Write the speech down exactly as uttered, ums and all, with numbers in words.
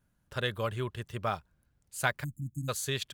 ଥରେ ଗଢ଼ି ଉଠିଥିବା ଶାଖାକୃତିର ସିଷ୍ଟ